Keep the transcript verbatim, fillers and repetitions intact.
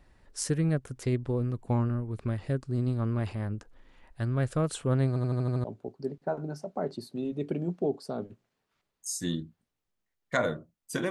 sitting at the table in the corner with my head leaning on my hand and my thoughts running. Tá um pouco delicado nessa parte. Isso me deprimiu um pouco, sabe? Sim. Cara, você lembra